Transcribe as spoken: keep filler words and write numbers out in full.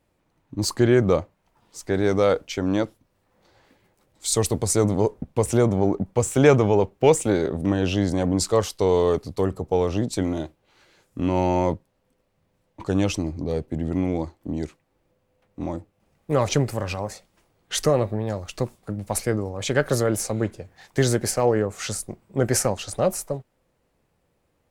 Ну, скорее да. Скорее да, чем нет. Все, что последовало, последовало, последовало после в моей жизни, я бы не сказал, что это только положительное. Но, конечно, да, перевернуло мир мой. Ну, а в чем это выражалось? Что она поменяла? Что как бы последовало? Вообще, как развивались события? Ты же записал ее в шест... написал в шестнадцатом.